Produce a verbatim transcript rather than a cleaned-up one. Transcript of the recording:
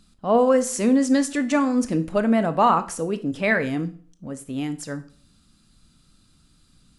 "Oh, as soon as Mister Jones can put him in a box so we can carry him," was the answer.